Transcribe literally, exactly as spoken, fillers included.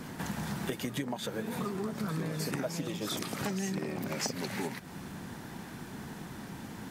Et que Dieu marche avec vous. C'est merci de Jésus. Amen. Merci beaucoup.